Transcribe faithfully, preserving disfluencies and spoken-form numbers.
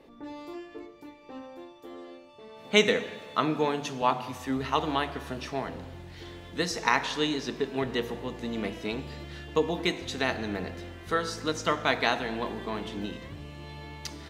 Hey there, I'm going to walk you through how to mic a French horn. This actually is a bit more difficult than you may think, but we'll get to that in a minute. First, let's start by gathering what we're going to need.